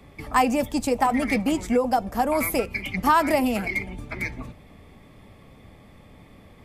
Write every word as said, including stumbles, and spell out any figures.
IGF की चेतावनी के बीच लोग अब घरों से भाग रहे हैं।